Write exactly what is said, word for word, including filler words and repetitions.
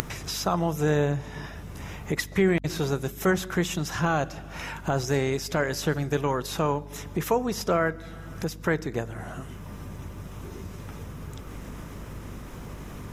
some of the experiences that the first Christians had as they started serving the Lord. So before we start, let's pray together.